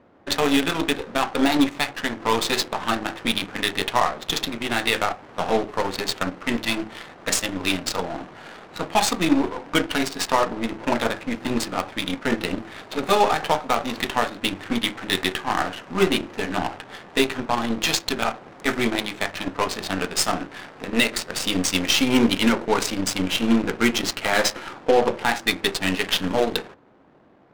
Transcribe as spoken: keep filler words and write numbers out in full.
tell you a little bit about the manufacturing process behind my three D printed guitars, just to give you an idea about the whole process from printing, assembly, and so on. So possibly a good place to start would be to point out a few things about three D printing. So though I talk about these guitars as being three D printed guitars, really they're not. They combine just about every manufacturing process under the sun. The necks are C N C machined, the inner core C N C machined, the bridge is cast, all the plastic bits are injection molded.